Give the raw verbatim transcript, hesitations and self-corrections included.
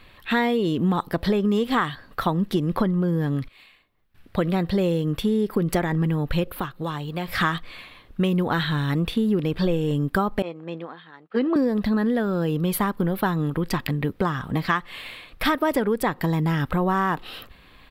ให้เหมาะกับเพลงนี้ค่ะของกิ๋นคนเมืองผลงานเพลงที่คุณจรัญมโนเพชรฝากไว้นะคะเมนูอาหารที่อยู่ในเพลงก็เป็นเมนูอาหารพื้นเมืองทั้งนั้นเลยไม่ทราบคุณผู้ฟังรู้จักกันหรือเปล่านะคะคาดว่าจะรู้จักกันแล้วนะเพราะว่า